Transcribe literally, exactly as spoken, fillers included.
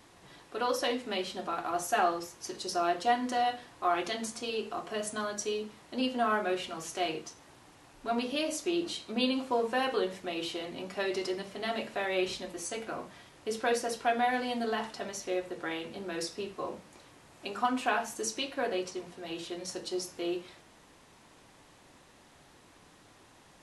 but also information about ourselves, such as our gender, our identity, our personality, and even our emotional state. When we hear speech, meaningful verbal information encoded in the phonemic variation of the signal is processed primarily in the left hemisphere of the brain in most people. In contrast, the speaker-related information, such as the